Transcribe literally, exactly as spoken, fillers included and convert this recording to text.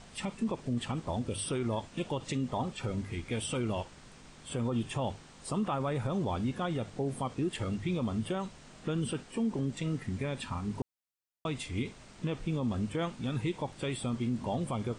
測中國共產黨嘅衰落，一個政黨長期嘅衰落。上個月初，沈大偉響《華爾街日報》發表長篇嘅文章，論述中共政權嘅殘局開始。呢一篇嘅文章引起國際上邊廣泛嘅